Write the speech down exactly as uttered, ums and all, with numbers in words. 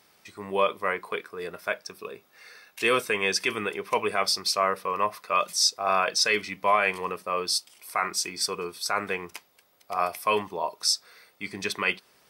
you can work very quickly and effectively. The other thing is, given that you'll probably have some styrofoam offcuts, uh, it saves you buying one of those fancy sort of sanding uh, foam blocks. You can just make